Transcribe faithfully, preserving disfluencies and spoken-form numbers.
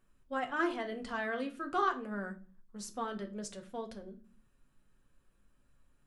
"Why, I had entirely forgotten her," responded Mister Fulton.